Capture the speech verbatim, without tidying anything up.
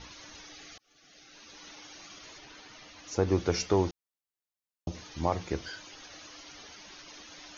салют а что у тебя market